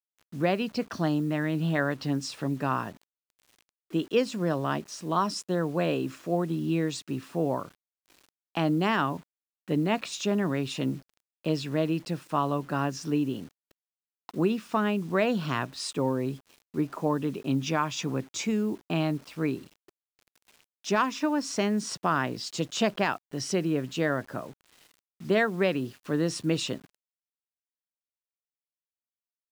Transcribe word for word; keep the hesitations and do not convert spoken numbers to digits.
ready to claim their inheritance from God. The Israelites lost their way forty years before, and now the next generation is ready to follow God's leading. We find Rahab's story recorded in Joshua two and three. Joshua sends spies to check out the city of Jericho. They're ready for this mission.